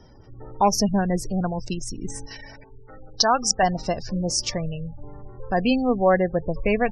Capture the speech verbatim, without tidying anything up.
also known as animal feces. Dogs benefit from this training by being rewarded with a favorite